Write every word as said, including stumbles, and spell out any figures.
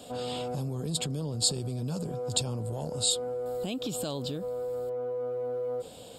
and were instrumental in saving another, the town of Wallace. Thank you, soldier.